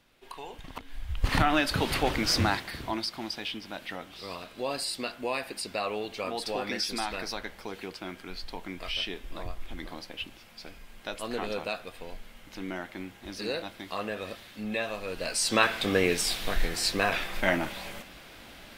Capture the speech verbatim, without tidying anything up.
Called? Currently it's called Talking Smack, Honest Conversations About Drugs. Right. Why smack? Why if it's about all drugs, well, why mention smack? Smack is like a colloquial term for just talking okay. shit, like right. having conversations. So that's I've never heard type. that before. It's American, isn't is it? I think. I never, never heard that. Smack to me is fucking smack. Fair enough.